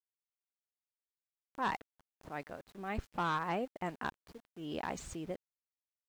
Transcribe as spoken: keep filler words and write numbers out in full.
five. So I go to my five, and up to D, I see that